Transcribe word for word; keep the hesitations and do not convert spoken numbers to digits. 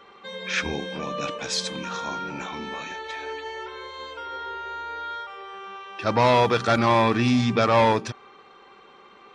شوق را در پستوی خانه نهان باید کرد. کباب قناری بر آتش